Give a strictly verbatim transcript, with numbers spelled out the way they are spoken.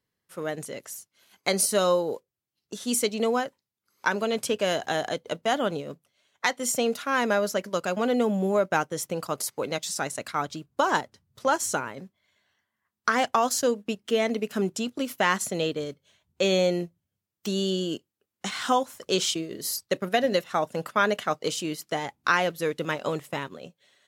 forensics. And so he said, you know what? I'm going to take a, a, a bet on you. At the same time, I was like, look, I want to know more about this thing called sport and exercise psychology. But plus sign, I also began to become deeply fascinated in the health issues, the preventative health and chronic health issues that I observed in my own family.